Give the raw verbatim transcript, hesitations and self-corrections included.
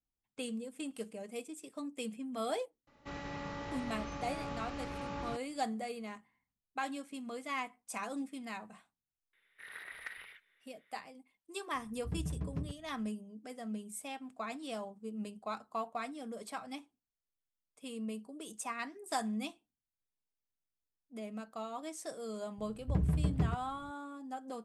Tìm những phim kiểu kiểu thế chứ chị không tìm phim mới. Ui mà đấy lại nói về phim mới gần đây nè. Bao nhiêu phim mới ra chả ưng phim nào cả. Hiện tại nhưng mà nhiều khi chị cũng nghĩ là mình bây giờ mình xem quá nhiều vì mình quá có quá nhiều lựa chọn ấy thì mình cũng bị chán dần ấy, để mà có cái sự một cái bộ phim nó nó đột